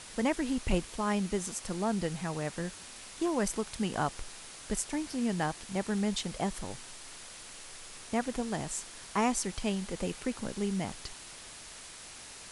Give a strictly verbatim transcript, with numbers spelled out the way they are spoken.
Whenever he paid flying visits to London, however, he always looked me up, but strangely enough never mentioned Ethel. Nevertheless, I ascertained that they frequently met.